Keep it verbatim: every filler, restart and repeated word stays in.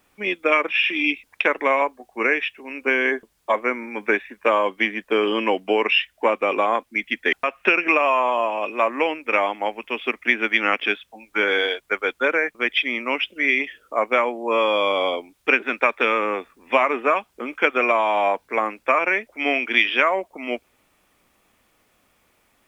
dar și chiar la București, unde avem vestita vizită în Obor și coada la Mititei. La târg la, la Londra am avut o surpriză din acest punct de, de vedere. Vecinii noștri aveau uh, prezentată varza încă de la plantare, cum o îngrijeau, cum o